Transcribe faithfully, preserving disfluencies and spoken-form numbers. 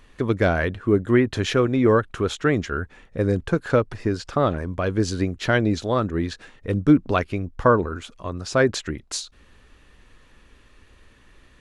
of a guide who agreed to show New York to a stranger and then took up his time by visiting Chinese laundries and bootblacking parlors on the side streets.